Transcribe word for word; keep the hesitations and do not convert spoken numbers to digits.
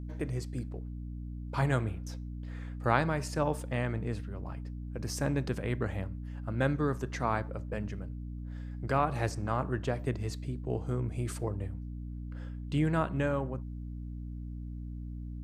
his people? By no means. For I myself am an Israelite, a descendant of Abraham, a member of the tribe of Benjamin. God has not rejected his people whom he foreknew. Do you not know what